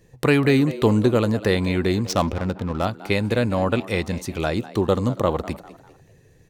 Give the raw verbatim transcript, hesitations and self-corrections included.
കൊപ്രയുടെയും തൊണ്ട് കളഞ്ഞ തേങ്ങയുടെയും സംഭരണത്തിനുള്ള കേന്ദ്ര നോഡൽ ഏജൻസികളായി തുടർന്നും പ്രവർത്തിക്കും.